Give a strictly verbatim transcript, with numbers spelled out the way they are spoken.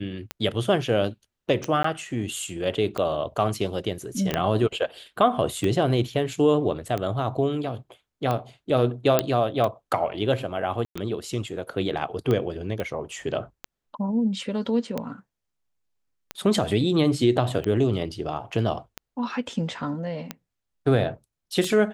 嗯，也不算是被抓去学这个钢琴和电子琴，然嗯后就是刚好学校那天说我们在文化宫要要要要要要搞一个什么，然后你们有兴趣的可以来。我对我就那个时候去的，哦，你学了多久啊？从小学一年级到小学六年级吧，真的。哇，还挺长的诶。对，其实